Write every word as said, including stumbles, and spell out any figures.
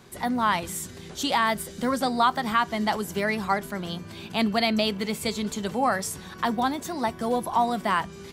and lies. She adds, there was a lot that happened that was very hard for me, and when I made the decision to divorce, I wanted to let go of all of that.